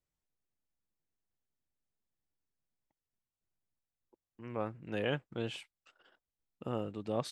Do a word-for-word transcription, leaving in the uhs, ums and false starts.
Aber, nee, ich, äh, du darfst.